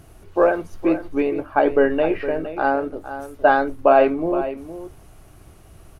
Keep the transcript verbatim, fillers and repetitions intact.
Difference between hibernation and standby mode.